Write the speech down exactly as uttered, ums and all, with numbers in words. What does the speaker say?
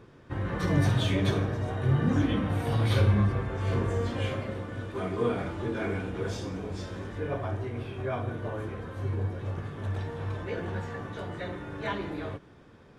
兔子学者无力发声。数字之声，网络啊会带来很多新东西。这个环境需要更多一点自我的东西，没有那么沉重，跟压力没有。